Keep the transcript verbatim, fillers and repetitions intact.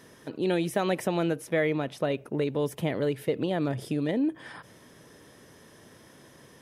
You know, you sound like someone that's very much like labels can't really fit me. I'm a human.